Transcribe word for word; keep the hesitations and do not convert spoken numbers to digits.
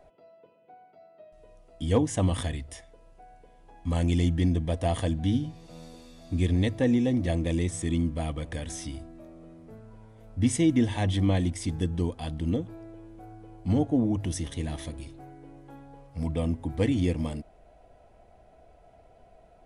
yow sama xarit maa ngi lay bind bataaxal bi ngir nettali la njàngale Serigne Babacar Sy bi Seydil Hadji Malick Sy dëddoo àdduna moo ko wuutu ci xilaafa gi mu doon ku bari yërmande